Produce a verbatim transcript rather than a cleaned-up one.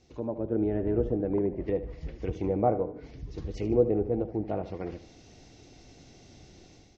coma cuatro millones de euros en dos mil veintitrés, pero sin embargo seguimos denunciando junto a las organizaciones.